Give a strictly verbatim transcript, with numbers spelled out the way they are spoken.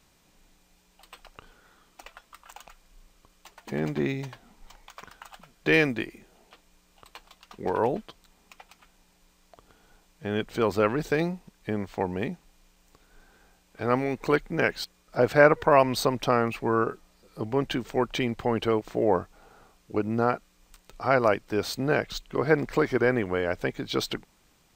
Handy dandy world, and it fills everything in for me, and I'm going to click next. I've had a problem sometimes where Ubuntu fourteen point oh four would not highlight this next. Go ahead and click it anyway. I think it's just a